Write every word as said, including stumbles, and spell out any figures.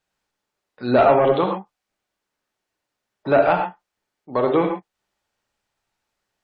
لا برضو. لا برضو.